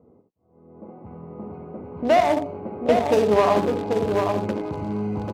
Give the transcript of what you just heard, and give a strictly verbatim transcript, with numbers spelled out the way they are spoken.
This is K Z World.